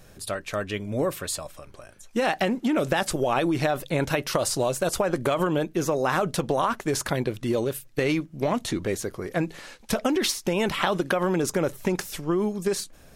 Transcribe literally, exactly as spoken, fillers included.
start charging more for cell phone plans. Yeah, and, you know, that's why we have antitrust laws. That's why the government is allowed to block this kind of deal if they want to, basically. And to understand how the government is going to think through this